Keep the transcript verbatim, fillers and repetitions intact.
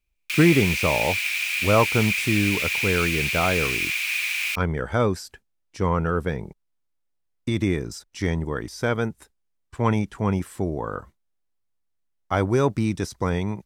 Greetings all. Welcome to Aquarian Diaries. I'm your host, John Irving. It is January seventh, twenty twenty-four. I will be displaying